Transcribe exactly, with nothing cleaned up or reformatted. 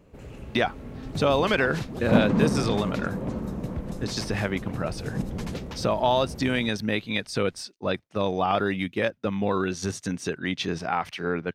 Yeah. So a limiter, uh, this is a limiter. It's just a heavy compressor. So all it's doing is making it so it's like the louder you get, the more resistance it reaches after the